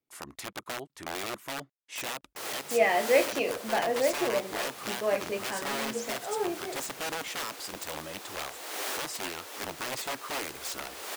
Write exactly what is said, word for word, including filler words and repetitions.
From typical to meaningful, shop Etsy. Yeah, it's very cute. But it's very cute when like, people actually come and just like, oh, you did. Participating shops until May twelfth. This year, embrace your creative side.